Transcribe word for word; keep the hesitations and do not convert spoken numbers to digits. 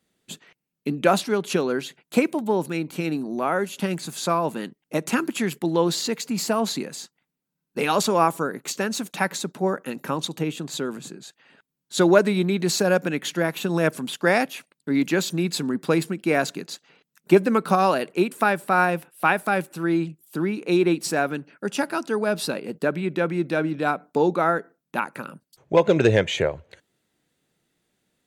Industrial chillers capable of maintaining large tanks of solvent at temperatures below sixty Celsius. They also offer extensive tech support and consultation services. So whether you need to set up an extraction lab from scratch or you just need some replacement gaskets, give them a call at eight five five, five five three, three eight eight seven or check out their website at w w w dot bogart dot com. Welcome to the Hemp Show.